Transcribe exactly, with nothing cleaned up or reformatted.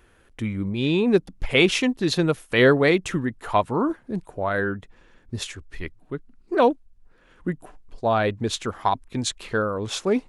"Do you mean that the patient is in a fair way to recover?" inquired Mister Pickwick. "No," replied Mister Hopkins carelessly.